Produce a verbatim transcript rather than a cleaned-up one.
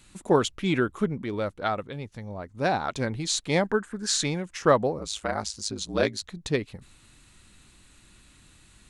Of course, Peter couldn't be left out of anything like that, and he scampered for the scene of trouble as fast as his legs could take him.